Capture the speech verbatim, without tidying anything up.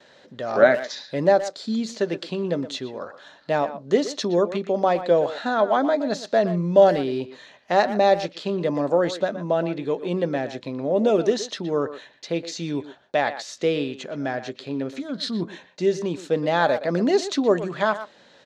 Doug. Correct. And that's Keys to the Kingdom tour. Now, this tour, people might go, huh, why am I going to spend money at Magic Kingdom when I've already spent money to go into Magic Kingdom? Well, no, this tour takes you backstage of Magic Kingdom. If you're a true Disney fanatic, I mean, this tour, you have